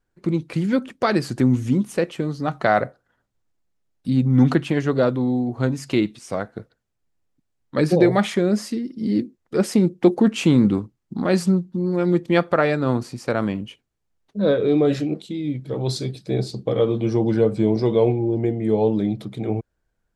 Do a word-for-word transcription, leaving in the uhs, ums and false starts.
Por incrível que pareça, eu tenho vinte e sete anos na cara e nunca tinha jogado o RuneScape, saca? Mas eu dei uma Pô, chance e, assim, tô curtindo. Mas n- não é muito minha praia, não, sinceramente. é, eu imagino que pra você que tem essa parada do jogo de avião, jogar um M M O lento que nem um